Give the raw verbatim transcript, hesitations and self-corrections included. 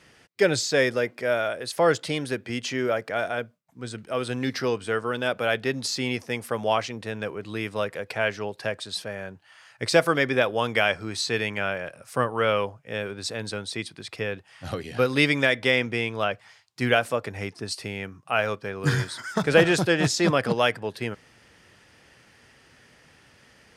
Gonna say like uh, as far as teams that beat you, like I, I was a, I was a neutral observer in that, but I didn't see anything from Washington that would leave like a casual Texas fan, except for maybe that one guy who's sitting uh, front row uh, with his end zone seats with his kid. Oh yeah. But leaving that game being like, dude, I fucking hate this team. I hope they lose because I just they just seem like a likable team.